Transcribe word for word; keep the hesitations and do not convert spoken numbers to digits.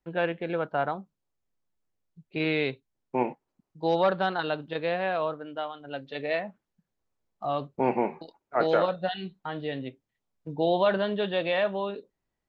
जानकारी के लिए बता रहा हूँ कि हम्म। गोवर्धन अलग जगह है और वृंदावन अलग जगह है। और हम्म। हम्म। गो- अच्छा। गोवर्धन, हाँ जी हाँ जी, गोवर्धन जो जगह है वो